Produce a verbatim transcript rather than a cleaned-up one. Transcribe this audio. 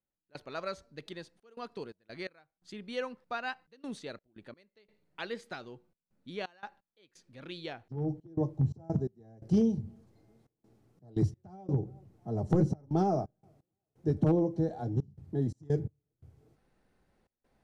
Las palabras de quienes fueron actores de la guerra sirvieron para denunciar públicamente al Estado y a la exguerrilla. Yo quiero acusar desde aquí al Estado, a la Fuerza Armada, de todo lo que a mí me hicieron.